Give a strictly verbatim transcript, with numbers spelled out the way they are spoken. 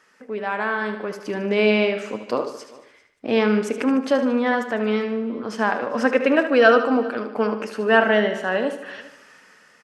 Cuidara en cuestión de fotos. Em, sé que muchas niñas también, o sea, o sea, que tenga cuidado como que- con lo que sube a redes, ¿sabes?